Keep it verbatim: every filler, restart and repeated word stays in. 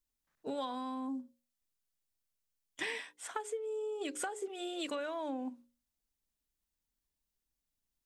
우와. 사시미, 육사시미 이거요?